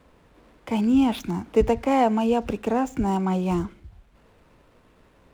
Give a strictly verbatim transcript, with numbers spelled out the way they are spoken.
конечно ты такая моя прекрасная моя